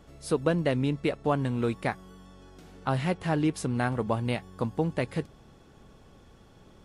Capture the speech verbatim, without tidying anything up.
សុបិនដែលមានពាក់ព័ន្ធនឹងលុយកាក់ឲ្យហេតុថាលាភសំណាងរបស់អ្នកកំពុងតែខិត